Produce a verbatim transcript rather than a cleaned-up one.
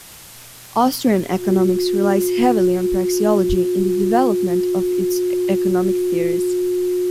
Austrian economics relies heavily on praxeology in the development of its economic theories.